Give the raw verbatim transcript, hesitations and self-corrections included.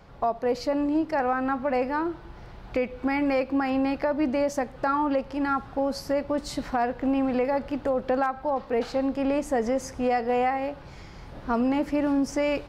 Operation ही करवाना पड़ेगा। Treatment एक महीने का भी दे सकता हूँ, लेकिन आपको उससे कुछ फ़र्क नहीं मिलेगा कि टोटल आपको ऑपरेशन के लिए सजेस्ट किया गया है। हमने फिर उनसे